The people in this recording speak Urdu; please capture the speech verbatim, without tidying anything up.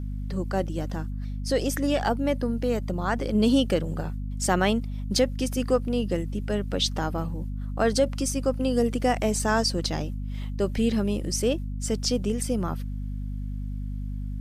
دھوکہ دیا تھا، سو اس لیے اب میں تم پہ اعتماد نہیں کروں گا۔ سامعین، جب کسی کو اپنی غلطی پر پچھتاوا ہو اور جب کسی کو اپنی غلطی کا احساس ہو جائے تو پھر ہمیں اسے سچے دل سے معاف